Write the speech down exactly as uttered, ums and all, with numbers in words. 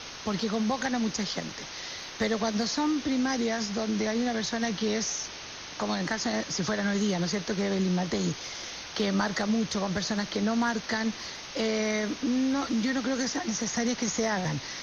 porque convocan a mucha gente. Pero cuando son primarias donde hay una persona que es, como en el caso de, si fueran hoy día, ¿no es cierto?, que Evelyn Matei, que marca mucho con personas que no marcan, eh, no, yo no creo que sea necesario que se hagan.